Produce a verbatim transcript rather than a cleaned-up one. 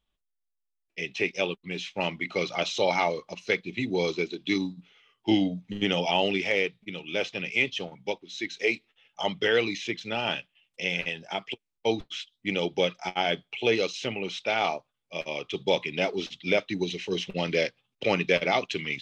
and take elements from, because I saw how effective he was as a dude who, you know, I only had, you know, less than an inch on. Buck was six eight. I'm barely six nine. And I play post, you know, but I play a similar style uh, to Buck. And that was, Lefty was the first one that pointed that out to me.